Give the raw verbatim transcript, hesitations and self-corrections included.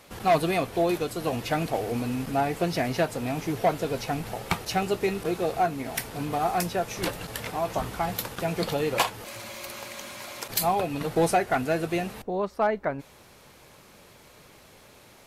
那我这边有多一个这种枪头，我们来分享一下怎么样去换这个枪头。枪这边有一个按钮，我们把它按下去，然后转开，这样就可以了。然后我们的活塞杆在这边，活塞杆。